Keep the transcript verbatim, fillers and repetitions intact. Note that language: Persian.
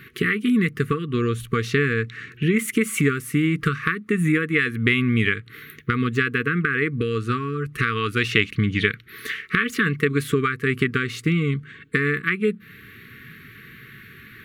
که اگه این اتفاق درست باشه ریسک سیاسی تا حد زیادی از بین میره و مجدداً برای بازار تقاضا شکل میگیره. هرچند طبق صحبتایی که داشتیم اگه